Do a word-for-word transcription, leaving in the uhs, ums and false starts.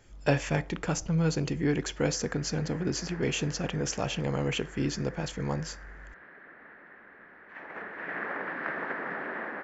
Affected customers interviewed expressed their concerns over the situation, citing the slashing of membership fees in the past few months.